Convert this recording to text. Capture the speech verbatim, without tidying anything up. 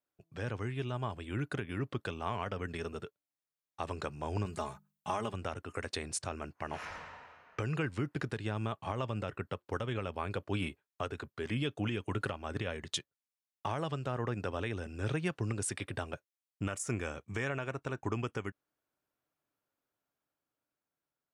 வேற வழியில்லாம அவன் இழுக்கிற இழுப்புக்கெல்லாம் ஆட வேண்டியிருந்தது. அவங்க மௌனம்தான் ஆளவந்தாருக்கு கிடைச்ச இன்ஸ்டால்மெண்ட் பணம். பெண்கள் வீட்டுக்கு தெரியாம ஆளவந்தார்கிட்ட புடவைகளை வாங்க போய் அதுக்கு பெரிய கூலிய கொடுக்கற மாதிரி ஆயிடுச்சு. ஆளவந்தாரோட இந்த வலையில நிறைய பொண்ணுங்க சிக்கிக்கிட்டாங்க. நர்ஸுங்க வேற நகரத்துல குடும்பத்தை விட்டு